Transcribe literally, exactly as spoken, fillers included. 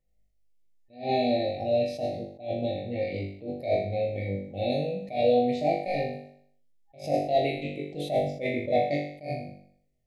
Nah, alasan utamanya itu karena memang kalau misalkan peserta didik itu sampai dipraktekkan